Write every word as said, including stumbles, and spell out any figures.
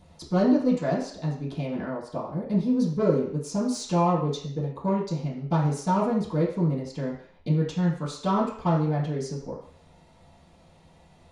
Splendidly dressed, as became an earl's daughter, and he was brilliant with some star which had been accorded to him by his sovereign's grateful minister in return for staunch parliamentary support.